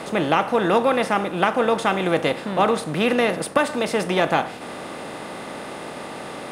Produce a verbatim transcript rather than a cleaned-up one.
इसमें लाखों लोगों ने शामिल लाखों लोग शामिल हुए थे और उस भीड़ ने स्पष्ट मैसेज दिया था